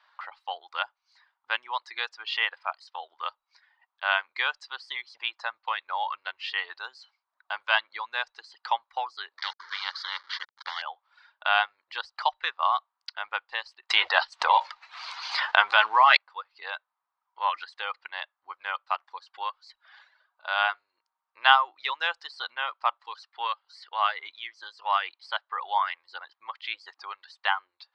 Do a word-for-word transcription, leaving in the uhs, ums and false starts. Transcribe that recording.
folder. Then you want to go to the Shade Effects folder. Um, go to the Series V ten point oh and then Shaders. And then you'll notice a composite.vsh file. Um, just copy that and then paste it to your desktop. And then right click it. Well, just open it with Notepad plus plus. Um, now, you'll notice that Notepad plus plus, like, it uses, like, separate lines, and it's much easier to understand